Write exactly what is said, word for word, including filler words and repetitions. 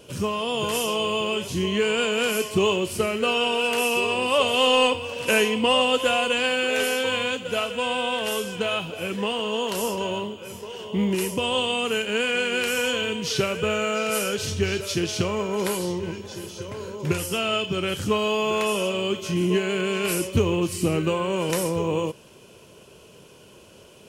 خاکی تو سلام ای مادر دوازده امام، میبار امشبش که چشام به قبر خاکی تو سلام.